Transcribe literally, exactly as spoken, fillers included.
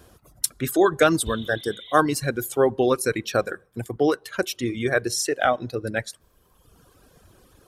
Before guns were invented, armies had to throw bullets at each other, and if a bullet touched you, you had to sit out until the next one.